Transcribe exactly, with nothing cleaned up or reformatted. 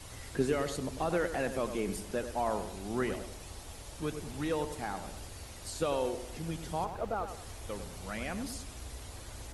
Because there are some other N F L games that are real, with real talent. So can we talk about the Rams?